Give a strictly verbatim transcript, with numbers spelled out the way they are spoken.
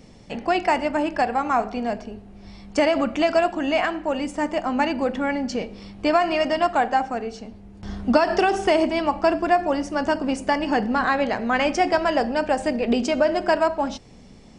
કોઈ કાર્યવાહી કરવામાં આવતી નથી। જ્યારે બુટલેગરો ખુલ્લેઆમ પોલીસ સાથે અમારી ગોઠવણી છે તેવા નિવેદનો કરતા ફરે છે। ગત રોજ શહેરની મક્કરપુરા પોલીસ મથક વિસ્તારની હદમાં આવેલા માણેજા ગામમાં લગ્ન પ્રસંગે ડીજે બંધ કરવા પહોંચ્યા